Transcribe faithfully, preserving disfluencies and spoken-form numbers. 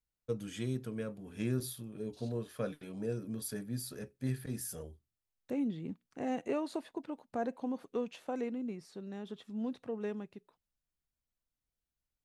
do jeito, eu me aborreço. Eu, como eu falei, o meu, meu serviço é perfeição. Entendi. É, eu só fico preocupada, como eu te falei no início, né? Eu já tive muito problema aqui